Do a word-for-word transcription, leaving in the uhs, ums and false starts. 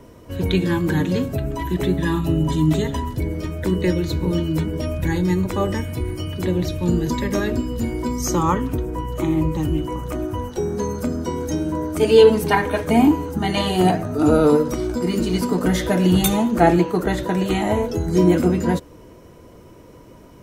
fifty gram garlic, fifty gram ginger, two tablespoon dry mango powder, two tablespoon mustard oil, salt and turmeric powder. चलिए अब start करते हैं। मैंने green chillies को crush कर लिए हैं, गार्लिक को क्रश कर लिया है, जिंजर को भी क्रश